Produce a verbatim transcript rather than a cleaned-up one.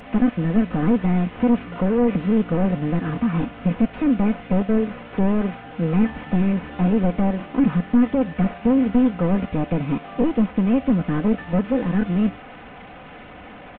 तरफ नजर दौड़ाई जाए सिर्फ गोल्ड ही गोल्ड नजर आता है। Reception desk, table, chair, lamp stand, elevator और हत्ता के डस्टबिन भी गोल्ड प्लेटेड है। एक एस्टिमेट के मुताबिक बुर्ज अल अरब में